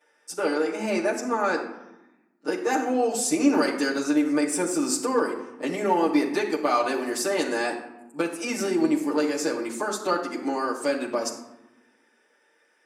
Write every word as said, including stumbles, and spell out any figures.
So you're like, hey, that's not, like, that whole scene right there doesn't even make sense to the story. And you don't want to be a dick about it when you're saying that. But it's easily when you, like I said, when you first start to get more offended by